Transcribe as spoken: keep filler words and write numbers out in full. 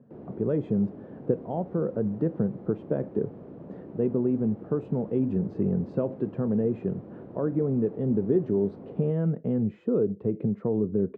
populations that offer a different perspective. They believe in personal agency and self-determination, arguing that individuals can and should take control of their